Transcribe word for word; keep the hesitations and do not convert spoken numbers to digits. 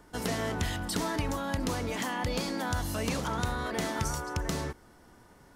twenty-one when you had enough, are you honest?